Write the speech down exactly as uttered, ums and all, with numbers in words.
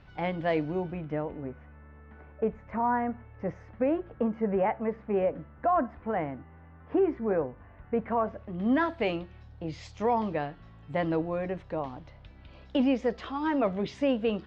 and they will be dealt with. It's time to speak into the atmosphere God's plan, His will, because nothing is stronger than the Word of God. It is a time of receiving